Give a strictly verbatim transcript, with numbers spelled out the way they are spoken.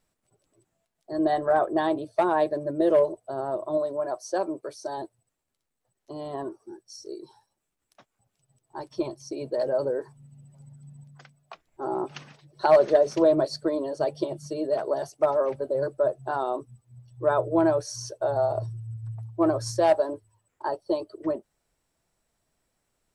And then Route ninety-five in the middle uh, only went up seven percent. And let's see, I can't see that other, uh, apologize, the way my screen is, I can't see that last bar over there, but um, Route one oh seven, I think, went